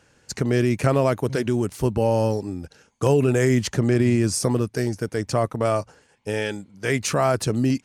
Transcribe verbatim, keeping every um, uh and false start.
committee, kind of like what they do with football, and Golden Age Committee is some of the things that they talk about. And they try to meet